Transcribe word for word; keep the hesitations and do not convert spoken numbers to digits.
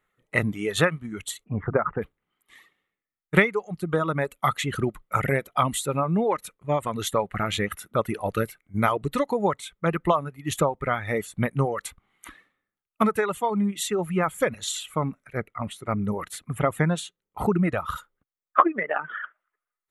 en D S M-buurt in gedachten. Reden om te bellen met actiegroep Red Amsterdam-Noord, waarvan de Stopera zegt dat hij altijd nauw betrokken wordt bij de plannen die de Stopera heeft met Noord. Aan de telefoon nu Sylvia Vennes van Red Amsterdam-Noord. Mevrouw Vennes, goedemiddag. Goedemiddag.